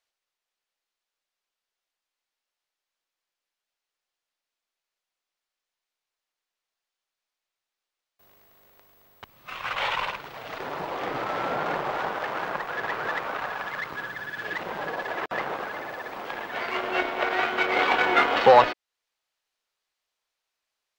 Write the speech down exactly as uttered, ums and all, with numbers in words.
Fourth.